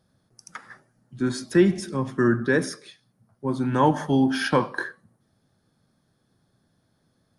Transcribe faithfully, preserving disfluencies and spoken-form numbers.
The state of her desk was an awful shock.